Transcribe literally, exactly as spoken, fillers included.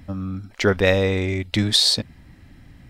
um, Dravet, Deuce,